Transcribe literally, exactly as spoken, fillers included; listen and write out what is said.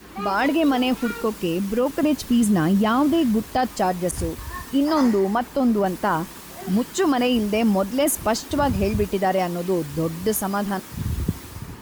ಬಾಡಿಗೆ ಮನೆ ಹುಡ್ಕೋಕ್ಕೆ ಬ್ರೋಕರೇಜ್ ಫೀಸ್ನ ಯಾವುದೇ ಗುಟ್ಟ ಚಾರ್ಜಸ್ಸು ಇನ್ನೊಂದು ಮತ್ತೊಂದು ಅಂತ ಮುಚ್ಚು ಮನೆ ಇಲ್ಲದೆ ಮೊದಲೇ ಸ್ಪಷ್ಟವಾಗಿ ಹೇಳಿಬಿಟ್ಟಿದ್ದಾರೆ ಅನ್ನೋದು ದೊಡ್ಡ ಸಮಾಧಾನ.